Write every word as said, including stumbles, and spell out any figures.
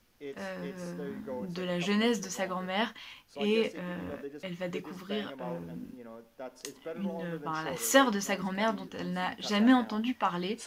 euh, de la jeunesse de sa grand-mère, et euh, elle va découvrir euh, une, ben, la sœur de sa grand-mère dont elle n'a jamais entendu parler.